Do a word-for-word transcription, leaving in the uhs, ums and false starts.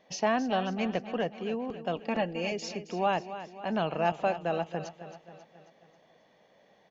Interessant l'element decoratiu del carener situat en el ràfec de la façana.